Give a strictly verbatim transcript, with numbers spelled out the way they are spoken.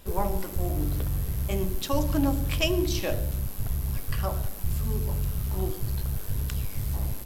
around the world in token of kingship, a cup full of gold.